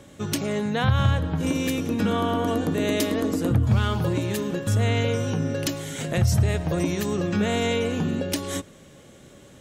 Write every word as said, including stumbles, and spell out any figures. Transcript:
You cannot ignore there's a crown for you to take, a step for you to make.